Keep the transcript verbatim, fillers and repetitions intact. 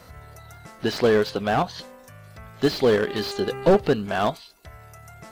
This layer is the mouth. This layer is the open mouth.